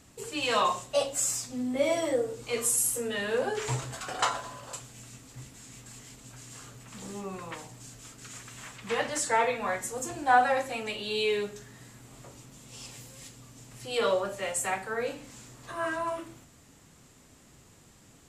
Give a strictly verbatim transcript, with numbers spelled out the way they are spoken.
Feel. It's smooth. It's smooth. Ooh. Good describing words. What's another thing that you feel with this, Zachary? Um.